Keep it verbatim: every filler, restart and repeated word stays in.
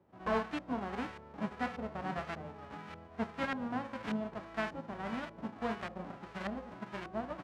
Autismo Madrid está preparada para ello. Gestionan más de quinientos casos al año y cuenta con profesionales especializados